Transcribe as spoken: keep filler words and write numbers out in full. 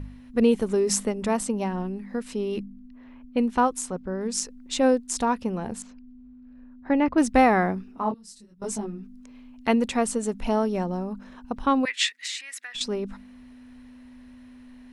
Beneath a loose, thin dressing gown, her feet, in felt slippers, showed stockingless. Her neck was bare, almost to the bosom, and the tresses of pale yellow, upon which she especially